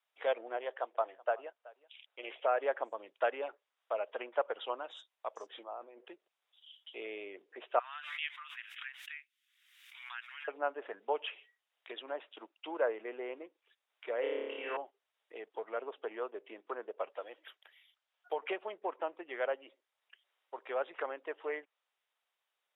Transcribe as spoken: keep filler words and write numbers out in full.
crear un área campamentaria. En esta área campamentaria, para treinta personas aproximadamente, eh, estaban miembros del Frente Manuel Hernández El Boche, que es una estructura del E L N que ha vivido eh, por largos periodos de tiempo en el departamento. ¿Por qué fue importante llegar allí? Porque básicamente fue